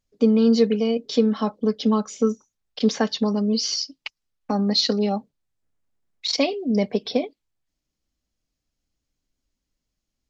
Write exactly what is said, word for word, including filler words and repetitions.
Dinleyince bile kim haklı, kim haksız, kim saçmalamış anlaşılıyor. Şey ne peki?